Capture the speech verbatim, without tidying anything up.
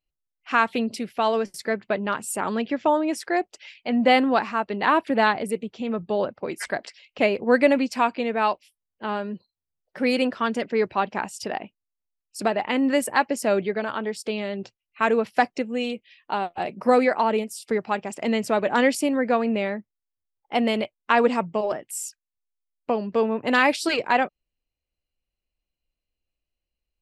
having to follow a script but not sound like you're following a script. And then what happened after that is it became a bullet point script. Okay, we're going to be talking about um, creating content for your podcast today. So by the end of this episode, you're going to understand how to effectively uh, grow your audience for your podcast. And then so I would understand we're going there. And then I would have bullets. Boom, boom, boom. And I actually, I don't,